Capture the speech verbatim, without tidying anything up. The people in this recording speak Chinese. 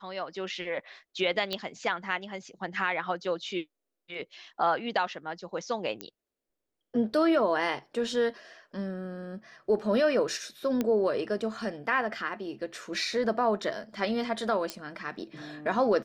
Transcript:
朋友就是觉得你很像他，你很喜欢他，然后就去呃遇到什么就会送给你？嗯，都有哎，就是，嗯，我朋友有送过我一个就很大的卡比，一个厨师的抱枕，他因为他知道我喜欢卡比，然后我